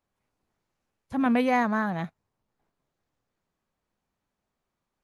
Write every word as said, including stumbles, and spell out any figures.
ถ้ามันไม่แย่มากนะ